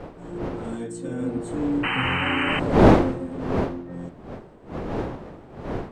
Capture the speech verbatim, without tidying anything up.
I turn to